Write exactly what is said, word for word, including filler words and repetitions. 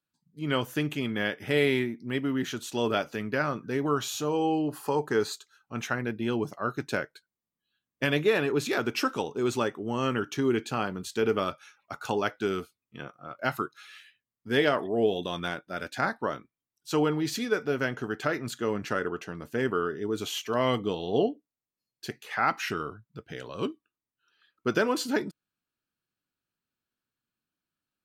you know, thinking that, hey, maybe we should slow that thing down. They were so focused on trying to deal with Architect. And again, it was, yeah, the trickle. It was like one or two at a time instead of a, a collective you know, uh, effort. They got rolled on that, that attack run. So when we see that the Vancouver Titans go and try to return the favor, it was a struggle to capture the payload. But then once the Titans